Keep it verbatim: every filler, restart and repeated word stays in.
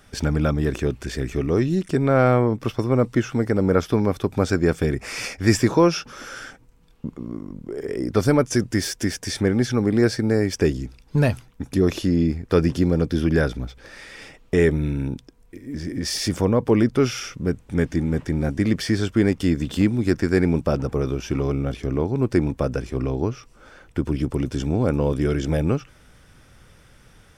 να μιλάμε για αρχαιότητες ή αρχαιολόγοι και να προσπαθούμε να πείσουμε και να μοιραστούμε αυτό που μας ενδιαφέρει. Δυστυχώς, το θέμα της, της, της, της σημερινής συνομιλίας είναι η στέγη. Ναι. Και όχι το αντικείμενο της δουλειάς μας. Ε, συμφωνώ απολύτως με, με, την, με την αντίληψή σας που είναι και η δική μου, γιατί δεν ήμουν πάντα πρόεδρος του Συλλόγου Ελλήνων Αρχαιολόγων, ούτε ήμουν πάντα αρχαιολόγος του Υπουργείου Πολιτισμού, ενώ διορισμένος.